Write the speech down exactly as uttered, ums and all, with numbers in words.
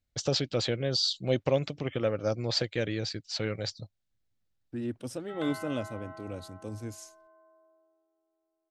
estas situaciones muy pronto porque la verdad no sé qué haría si te soy honesto. Y pues a mí me gustan las aventuras, entonces